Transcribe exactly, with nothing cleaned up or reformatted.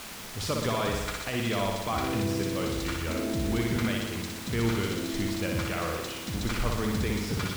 What's up guys, A D R back in the Simbo studio. We're going to be making Feel Good two-step garage. We'll be covering things such as